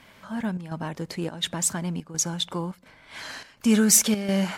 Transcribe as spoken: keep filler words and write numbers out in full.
ها را می آورد و توی آشپزخانه می گذاشت. گفت دیروز که